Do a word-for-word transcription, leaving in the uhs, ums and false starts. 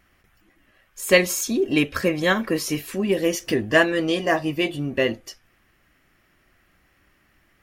Celle-ci les prévient que ces fouilles risquent d'amener l'arrivée d'une Belt.